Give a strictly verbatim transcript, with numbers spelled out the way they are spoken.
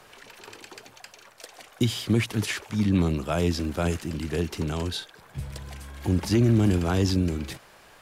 Ich möchte als Spielmann reisen weit in die Welt hinaus und singen meine Weisen und